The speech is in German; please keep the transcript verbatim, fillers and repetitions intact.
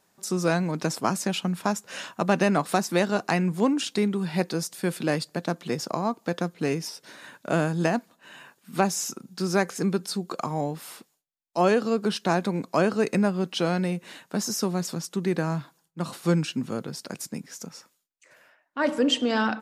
zu sagen, und das war es ja schon fast, aber dennoch, was wäre ein Wunsch, den du hättest für vielleicht Better Place Punkt org, Better Place äh, Lab, was du sagst in Bezug auf eure Gestaltung, eure innere Journey, was ist sowas, was du dir da noch wünschen würdest als nächstes? Ah, ich wünsche mir